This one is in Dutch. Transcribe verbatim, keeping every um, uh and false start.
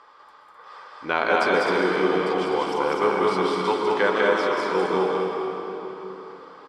Na het het rond ons woord te hebben, moesten ze tot bekennen het het